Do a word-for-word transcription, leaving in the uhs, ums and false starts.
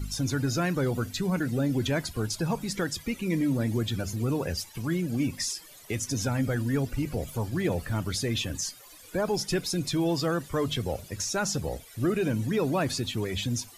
Lessons are designed by over two hundred language experts to help you start speaking a new language in as little as three weeks. It's designed by real people for real conversations. Babbel's tips and tools are approachable, accessible, rooted in real-life situations,